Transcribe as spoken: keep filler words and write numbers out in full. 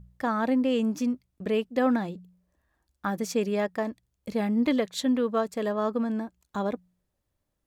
കാറിൻറെ engine break down ആയി, അത് ശരിയാക്കാൻ രണ്ട് ലക്ഷം രൂപ ചെലവാകുമെന്ന് അവർ